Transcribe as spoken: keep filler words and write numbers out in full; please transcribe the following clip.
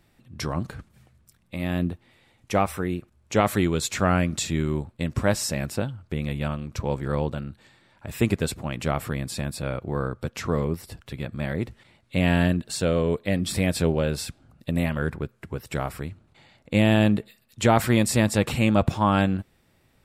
drunk, and Joffrey Joffrey was trying to impress Sansa, being a young twelve-year-old, and I think at this point Joffrey and Sansa were betrothed to get married, and so and Sansa was enamored with with Joffrey, and Joffrey and Sansa came upon